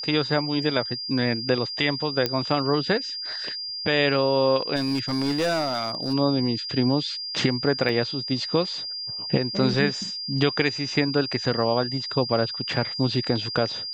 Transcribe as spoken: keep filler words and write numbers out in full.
que yo sea muy de la fe- de de los tiempos de Guns N' Roses, pero en mi familia uno de mis primos siempre traía sus discos, Ujú. entonces yo crecí siendo el que se robaba el disco para escuchar música en su casa.